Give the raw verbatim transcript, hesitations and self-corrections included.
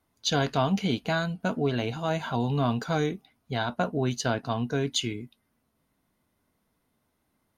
在港期間不會離開口岸區，也不會在港居住